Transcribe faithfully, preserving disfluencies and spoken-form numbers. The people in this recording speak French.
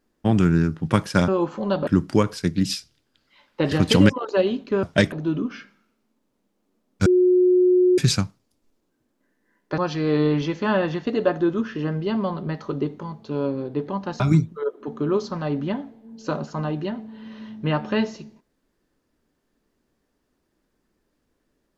de, pour pas que ça, Euh, au fond d'un bac. le poids que ça glisse. T'as déjà Quand tu fait des remets mosaïques euh, avec, avec de douche? fais ça. Parce que moi, j'ai j'ai fait, un- j'ai fait des bacs de douche. J'aime bien m'en- mettre des pentes, euh, des pentes assez Ah pour oui. que, pour que l'eau s'en aille bien, ça, s'en aille bien. Mais après, si